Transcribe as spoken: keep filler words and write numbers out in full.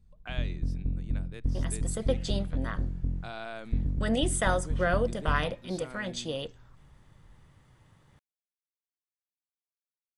a specific gene from them. Um, when these cells grow, divide, and differentiate,